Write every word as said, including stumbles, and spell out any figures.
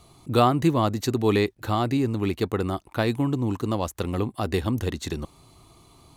ഗാന്ധി വാദിച്ചതുപോലെ ഖാദി എന്ന് വിളിക്കപ്പെടുന്ന കൈകൊണ്ട് നൂൽക്കുന്ന വസ്ത്രങ്ങളും അദ്ദേഹം ധരിച്ചിരുന്നു.